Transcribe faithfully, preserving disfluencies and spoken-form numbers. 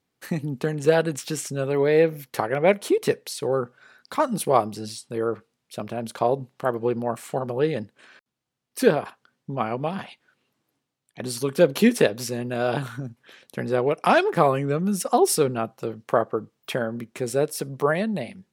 And turns out it's just another way of talking about Q-tips, or cotton swabs as they are sometimes called, probably more formally, and uh, my oh my. I just looked up Q-tips, and uh, turns out what I'm calling them is also not the proper term, because that's a brand name.